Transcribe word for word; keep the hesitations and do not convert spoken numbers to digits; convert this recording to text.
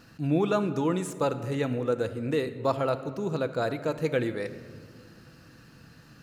ಮೂಲಂ ದೋಣಿ ಸ್ಪರ್ಧೆಯ ಮೂಲದ ಹಿಂದೆ ಬಹಳ ಕುತೂಹಲಕಾರಿ ಕಥೆಗಳಿವೆ.